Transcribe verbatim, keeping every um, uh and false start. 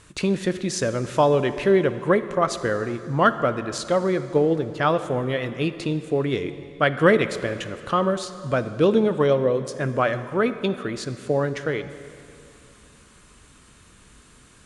eighteen fifty-seven followed a period of great prosperity marked by the discovery of gold in California in eighteen forty-eight, by great expansion of commerce, by the building of railroads, and by a great increase in foreign trade.